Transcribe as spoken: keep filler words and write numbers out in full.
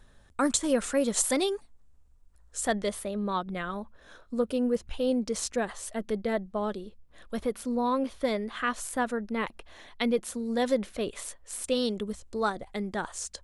"Aren't they afraid of sinning?" said the same mob now, looking with pained distress at the dead body, with its long, thin, half-severed neck and its livid face stained with blood and dust.